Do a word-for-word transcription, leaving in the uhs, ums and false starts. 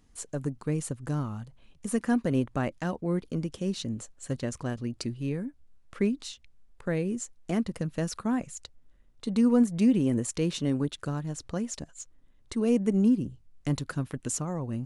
of the grace of God is accompanied by outward indications such as gladly to hear, preach, praise, and to confess Christ, to do one's duty in the station in which God has placed us, to aid the needy, and to comfort the sorrowing,